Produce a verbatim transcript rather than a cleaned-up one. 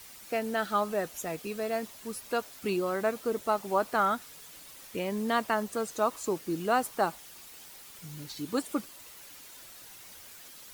तेन्ना हांव वॅबसायटीवेल्यान पुस्तक प्री ऑर्डर करपाक वतां तेन्ना तांचो स्टॉक सोंपिल्लो आसता. नशीबच फुट